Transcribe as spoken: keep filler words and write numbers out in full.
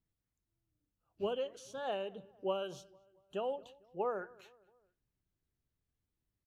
What it said was, don't work